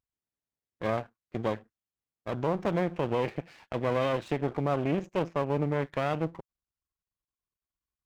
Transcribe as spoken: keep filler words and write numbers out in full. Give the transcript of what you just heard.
É, que ba- é bom também, pô. Daí a galera chega com uma lista, só vou no mercado,